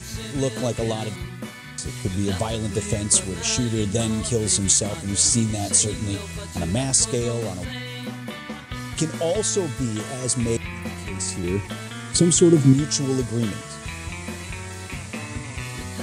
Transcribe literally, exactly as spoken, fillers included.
look like a lot of. It could be a violent offense where the shooter then kills himself. We've seen that certainly on a mass scale. On a it can also be, as made in the case here, some sort of mutual agreement.